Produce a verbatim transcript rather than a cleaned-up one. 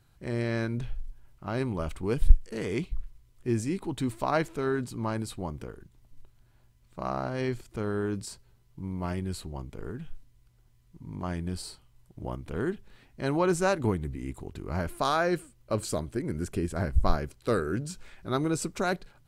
And I am left with A is equal to five thirds minus one third. five thirds minus one third minus one third. And what is that going to be equal to? I have five of something. In this case, I have five thirds. And I'm going to subtract